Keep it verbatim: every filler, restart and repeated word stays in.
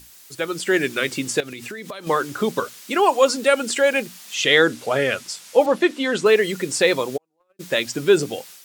It was demonstrated in nineteen seventy-three by Martin Cooper. You know what wasn't demonstrated? Shared plans. Over fifty years later, you can save on one line thanks to Visible.